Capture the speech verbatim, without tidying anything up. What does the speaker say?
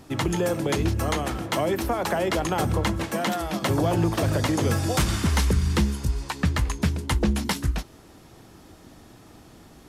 Ibule boy, or if I can go, the one look like a giver.